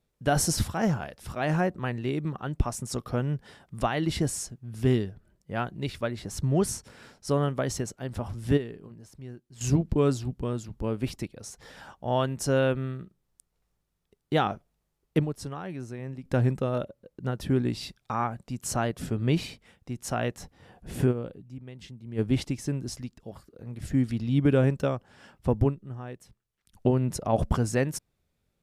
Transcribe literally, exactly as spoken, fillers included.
Das ist Freiheit. Freiheit, mein Leben anpassen zu können, weil ich es will. Ja, nicht, weil ich es muss, sondern weil ich es jetzt einfach will und es mir super, super, super wichtig ist. Und ähm, ja, emotional gesehen liegt dahinter natürlich A, die Zeit für mich, die Zeit für die Menschen, die mir wichtig sind. Es liegt auch ein Gefühl wie Liebe dahinter, Verbundenheit und auch Präsenz.